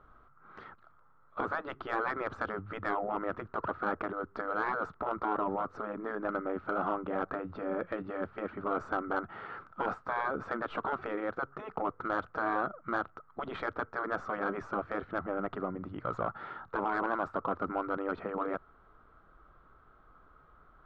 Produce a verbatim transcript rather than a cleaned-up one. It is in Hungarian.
Az egyik ilyen legnépszerűbb videó, ami a TikTokra felkerült tőle, az pont arról volt szó, hogy egy nő nem emeli fel a hangját egy, egy férfival szemben. Azt uh, szerintem sokan félreértették ott, mert, uh, mert úgy is értette, hogy ne szóljál vissza a férfinak, mert neki van mindig igaza. De valójában nem azt akartad mondani, hogyha jól ért.